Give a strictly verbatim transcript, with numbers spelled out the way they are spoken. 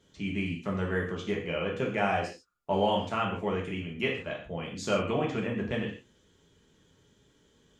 T V from their very first get-go. It took guys a long time before they could even get to that point. And so going to an independent